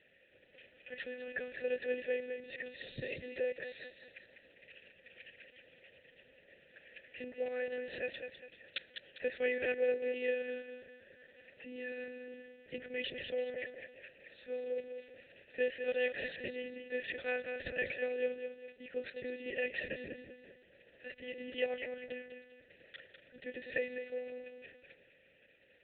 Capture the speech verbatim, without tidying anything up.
And why I'm sad. That's why you have uh, the, uh, the uh, information is all so there's not access and the Ferrara selector equals to the access at the, the argument to the same level.